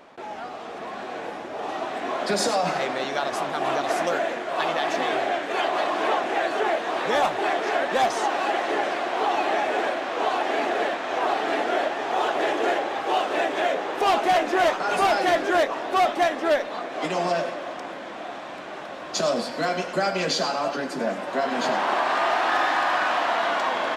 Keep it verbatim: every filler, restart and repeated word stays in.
Just uh. Hey man, you gotta sometimes you gotta flirt. I need that chain. Yeah. Yes. Fuck Kendrick! Fuck Kendrick! Fuck Kendrick! You know what? Chuz, grab me, grab me a shot. I'll drink to that. Grab me a shot.